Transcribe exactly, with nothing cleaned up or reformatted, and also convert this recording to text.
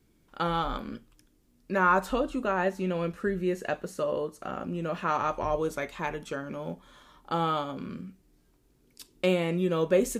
Um, now I told you guys, you know, in previous episodes, um, you know, how I've always like had a journal. Um, and, you know, basically